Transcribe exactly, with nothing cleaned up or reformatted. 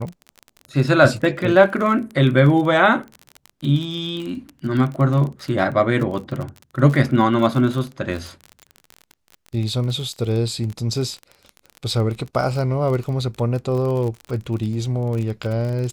Sí, es el Azteca, el Akron, el B B V A y no me acuerdo si va a haber otro. Creo que es- no, nomás son esos tres. Sí, son esos tres. Y entonces, pues a ver qué pasa, ¿no? A ver cómo se pone todo el turismo y acá